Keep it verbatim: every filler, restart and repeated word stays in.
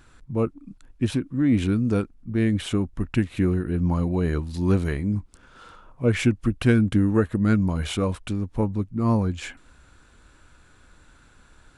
But is it reason that, being so particular in my way of living, I should pretend to recommend myself to the public knowledge?